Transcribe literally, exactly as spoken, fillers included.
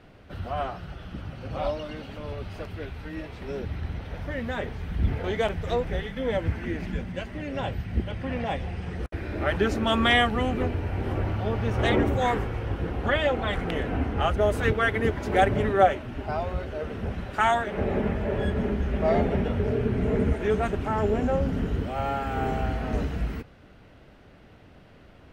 Wow. It's wow. all original except for a three inch lid. That's pretty nice. Well, you got a, okay, you do have a three inch lid. That's pretty nice. That's pretty nice. All right, this is my man Ruben on this eighty-four Grand Wagoneer. I was gonna say Wagoneer, but you gotta get it right. Power everything. Power. Power windows. Still got the power windows? Wow.